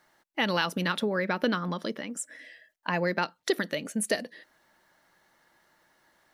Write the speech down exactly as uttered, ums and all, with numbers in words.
and allows me not to worry about the non-lovely things. I worry about different things instead.